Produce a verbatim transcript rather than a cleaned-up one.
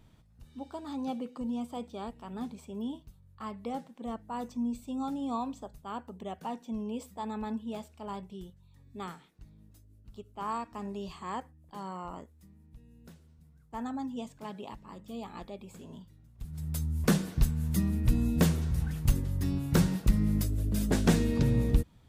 Bukan hanya begonia saja, karena di sini ada beberapa jenis Syngonium serta beberapa jenis tanaman hias keladi. Nah, kita akan lihat uh, tanaman hias keladi apa aja yang ada di sini.